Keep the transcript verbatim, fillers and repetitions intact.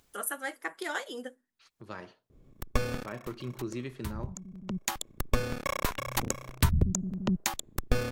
Nossa, vai ficar pior ainda. Vai. Vai, porque inclusive, final...